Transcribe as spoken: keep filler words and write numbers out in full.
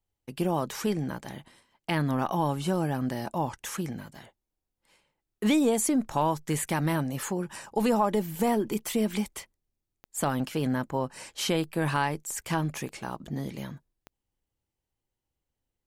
gradskillnader än några avgörande artskillnader. Vi är sympatiska människor och vi har det väldigt trevligt, sa en kvinna på Shaker Heights Country Club nyligen.